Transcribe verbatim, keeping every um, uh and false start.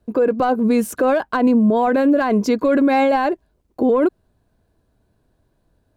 करपाक विस्कळ आनी मॉडर्न रांदचीकूड मेळ्ळ्यार कोण